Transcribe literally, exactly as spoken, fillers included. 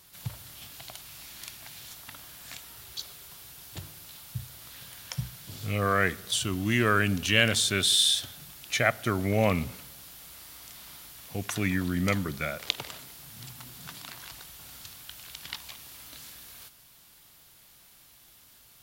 All right, so we are in Genesis chapter one. Hopefully you remembered that.